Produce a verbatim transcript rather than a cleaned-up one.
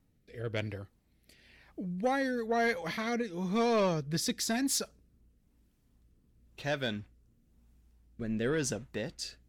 Airbender. Why are why how did uh, The Sixth Sense? Kevin, when there is a bit